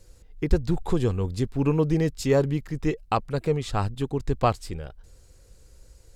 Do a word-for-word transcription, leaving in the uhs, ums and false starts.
এটা দুঃখজনক যে পুরনো দিনের চেয়ার বিক্রিতে আপনাকে আমি সাহায্য করতে পারছি না।